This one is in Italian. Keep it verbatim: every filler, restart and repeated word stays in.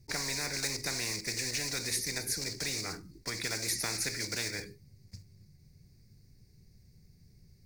camminare lentamente, giungendo a destinazione prima, poiché la distanza è più breve.